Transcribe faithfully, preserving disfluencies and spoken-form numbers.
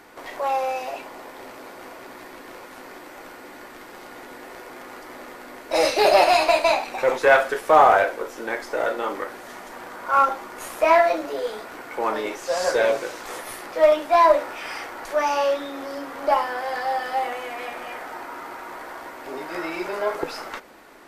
Pues... Comes after five. What's the next odd number? Um, seventy. Twenty-seven. Twenty-seven. Twenty-nine. Can you do the even numbers?